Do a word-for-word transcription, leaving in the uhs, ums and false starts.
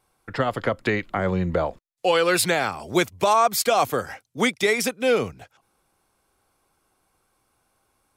A traffic update, Eileen Bell. Oilers Now with Bob Stauffer. Weekdays at noon.